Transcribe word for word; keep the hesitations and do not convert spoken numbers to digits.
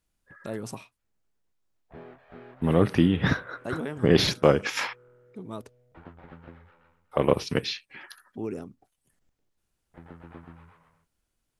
ايوه صح. ما انا قلت ايه. ايوه يا عم. ماشي طيب. جمعت. خلاص ماشي. قول يا عم.